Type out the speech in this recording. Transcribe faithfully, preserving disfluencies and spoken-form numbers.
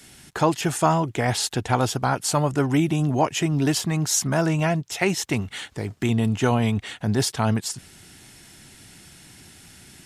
Culture-File guests to tell us about some of the reading, watching, listening, smelling and tasting they've been enjoying, and this time it's